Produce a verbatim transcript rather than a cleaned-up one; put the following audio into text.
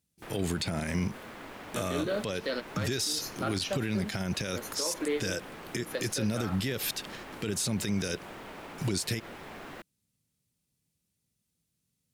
over time. Uh, but this was put in the context that it, it's another gift, but it's something that was taken.